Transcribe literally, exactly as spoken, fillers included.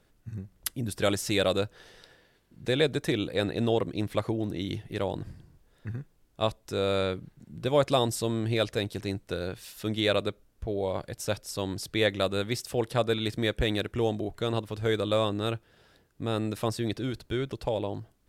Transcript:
mm. industrialiserade. Det ledde till en enorm inflation i Iran. Mm. Att eh, det var ett land som helt enkelt inte fungerade på ett sätt som speglade. Visst, folk hade lite mer pengar i plånboken, hade fått höjda löner, men det fanns ju inget utbud att tala om.